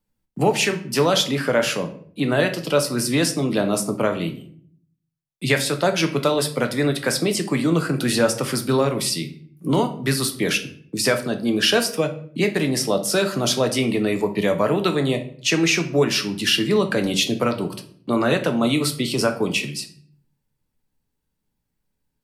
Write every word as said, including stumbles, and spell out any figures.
В общем, дела шли хорошо, и на этот раз в известном для нас направлении. Я все так же пыталась продвинуть косметику юных энтузиастов из Белоруссии, но безуспешно. Взяв над ними шефство, я перенесла цех, нашла деньги на его переоборудование, чем еще больше удешевила конечный продукт. Но на этом мои успехи закончились.